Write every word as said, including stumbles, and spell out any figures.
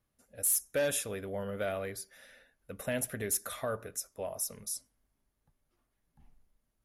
Especially the warmer valleys, the plants produce carpets of blossoms.